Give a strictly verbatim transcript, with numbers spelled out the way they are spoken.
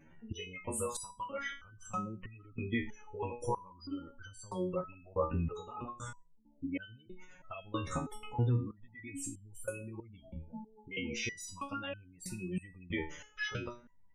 Және сапарға шыққан ханның төңірегінде оны қорғап жүрген жасауылдардың болатындығы да анық. Яғни, Абылай хан тұтқында өлді деген сөз болса не ғой деймін. Меніңше Смақан әңгімесінің өзегінде шындық